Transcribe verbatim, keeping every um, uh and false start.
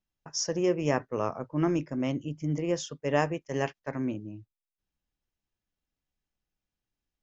Seria viable econòmicament i tindria superàvit a llarg termini.